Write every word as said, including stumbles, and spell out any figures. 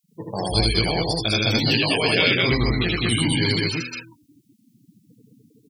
en référence à la famille royale comme quelque chose de russe.